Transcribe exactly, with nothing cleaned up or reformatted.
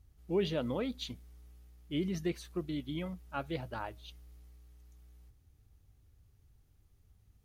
Hoje à noite? eles descobririam a verdade.